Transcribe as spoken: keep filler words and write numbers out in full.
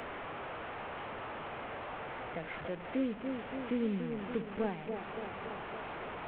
Так что ты, ты тупая.